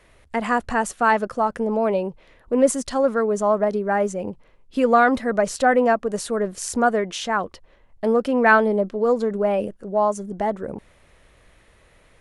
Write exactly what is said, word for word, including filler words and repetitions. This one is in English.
At half past five o'clock in the morning, when Missus Tulliver was already rising, he alarmed her by starting up with a sort of smothered shout, and looking round in a bewildered way at the walls of the bedroom.